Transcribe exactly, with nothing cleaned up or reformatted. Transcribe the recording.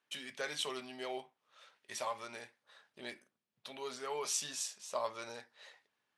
Tu es allé sur le numéro et ça revenait. Et mais ton doigt zéro, six, ça revenait.